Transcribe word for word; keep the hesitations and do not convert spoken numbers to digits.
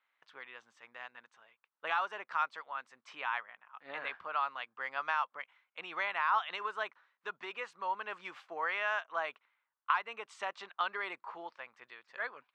It's weird he doesn't sing that, and then it's like, like I was at a concert once and T I ran out, yeah. and they put on like Bring 'Em Out, bring, and he ran out, and it was like the biggest moment of euphoria. Like, I think it's such an underrated, cool thing to do too. Great one.